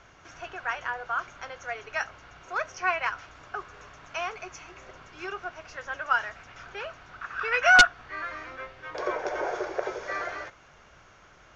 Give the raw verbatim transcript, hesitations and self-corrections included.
Just take it right out of the box and it's ready to go. So let's try it out. Oh, and it takes beautiful pictures underwater. See? Here we go!